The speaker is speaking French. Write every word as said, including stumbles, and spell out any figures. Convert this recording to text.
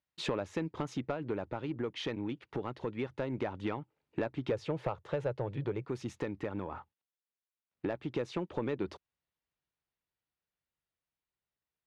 sur la scène principale de la Paris Blockchain Week pour introduire Time Guardian, l'application phare très attendue de l'écosystème Ternoa. L'application promet de